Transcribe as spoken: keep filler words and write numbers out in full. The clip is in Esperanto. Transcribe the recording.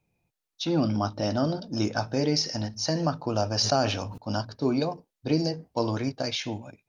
Ĉiun matenon li aperis en senmakula vestaĵo kun aktujo, brile poluritaj ŝuoj.